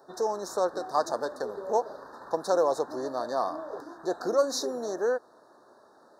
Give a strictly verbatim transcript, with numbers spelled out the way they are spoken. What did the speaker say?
국정원 입수할 때 다 자백해놓고 검찰에 와서 부인하냐, 이제 그런 심리를